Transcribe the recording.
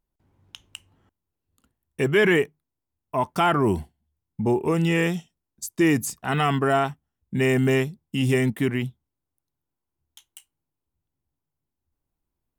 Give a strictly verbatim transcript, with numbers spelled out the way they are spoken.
Ebere Ọkarụ bụ onye steeti Anambra na-eme ihe nkiri.